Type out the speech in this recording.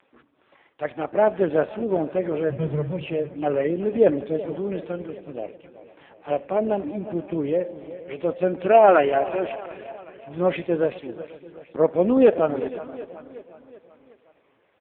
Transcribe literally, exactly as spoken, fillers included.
Tak naprawdę zasługą tego, że bezrobocie maleje, my wiemy, to jest ogólny stan gospodarki. Ale Pan nam imputuje, że to centrala jakoś wnosi te zasługi. Proponuje Pan